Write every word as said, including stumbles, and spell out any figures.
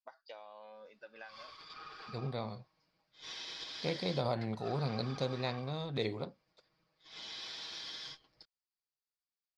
bắt cho Inter Milan đó. Đúng rồi. Cái cái đội hình của thằng Inter Milan nó đều lắm.